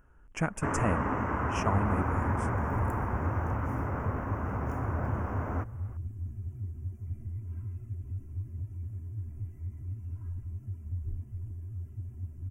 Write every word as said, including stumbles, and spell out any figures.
Chapter ten. Shy Neighbourhoods.